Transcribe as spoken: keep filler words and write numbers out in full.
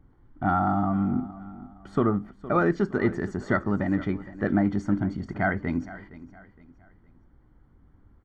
um, sort of, well, it's just, it's, it's a circle of energy that mages sometimes use to carry things.